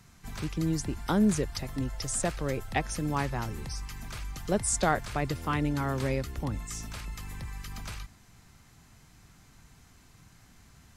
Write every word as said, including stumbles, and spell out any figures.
We can use the unzip technique to separate x and y values. Let's start by defining our array of points.